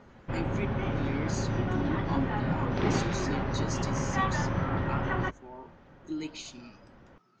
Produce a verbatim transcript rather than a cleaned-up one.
Everyday layers of the social justice sets up for election.